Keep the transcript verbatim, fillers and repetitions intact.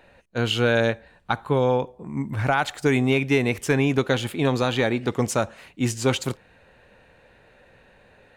že ako hráč, ktorý niekde je nechcený, dokáže v inom zažiariť, dokonca ísť zo štvrt